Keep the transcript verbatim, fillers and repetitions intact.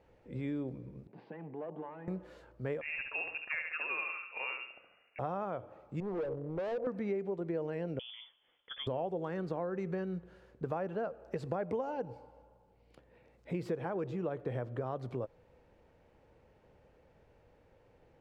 You, the same bloodline, may... Ah, you will never be able to be a landowner. All the land's already been divided up. It's by blood. He said, how would you like to have God's blood?